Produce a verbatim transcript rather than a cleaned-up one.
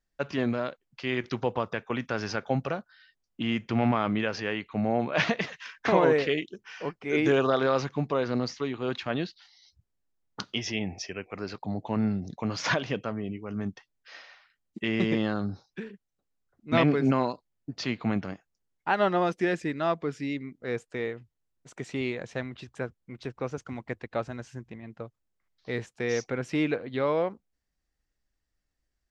la tienda que tu papá te acolitas esa compra y tu mamá mira así ahí como, Como como, ok, de, ok, ¿de verdad le vas a comprar eso a nuestro hijo de ocho años? Y sí, sí recuerdo eso como con, con nostalgia también igualmente. Eh, no, men, pues, no, sí, coméntame. ah, no, no más te iba a decir, no, pues sí, este, es que sí, sí hay muchas, cosas- muchas cosas como que te causan ese sentimiento, este, pero sí, lo- yo,